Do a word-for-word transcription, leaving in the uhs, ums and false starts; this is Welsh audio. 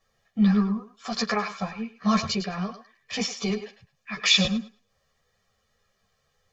Nhw, ffotograffau, mortigal, rhithdyb, acsiwn.